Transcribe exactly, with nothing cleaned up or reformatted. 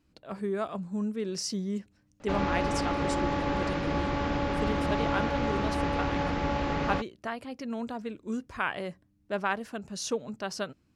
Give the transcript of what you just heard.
at høre, om hun ville sige, det var mig, der træffede beslutningen på det møde. Fordi fra de andre vidners forklaringer, har vi, der er ikke rigtig nogen, der vil udpege, hvad var det for en person, der sådan